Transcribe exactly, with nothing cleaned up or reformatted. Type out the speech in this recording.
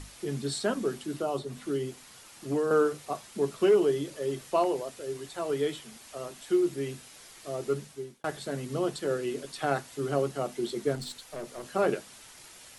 in December two thousand three were uh, were clearly a follow-up, a retaliation uh, to the, uh, the the Pakistani military attack through helicopters against uh, Al-Qaeda.